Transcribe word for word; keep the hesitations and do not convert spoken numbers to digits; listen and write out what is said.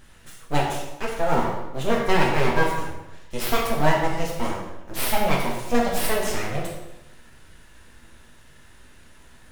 Wait, after all, was not dying very often. He set to work with his bell, and suddenly at a flood of sunshine